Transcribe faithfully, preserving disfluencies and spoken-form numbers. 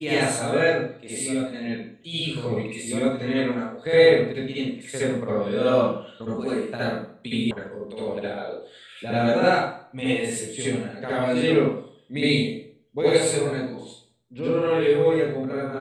y a saber que si va a tener hijos y que si va a tener una mujer, usted tiene que ser un proveedor, no puede estar pidiendo por todos lados. La verdad me decepciona. Caballero, mire, voy a hacer una cosa. Yo no le voy a comprar nada.